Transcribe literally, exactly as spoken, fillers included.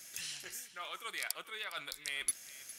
No, otro día, otro día cuando me...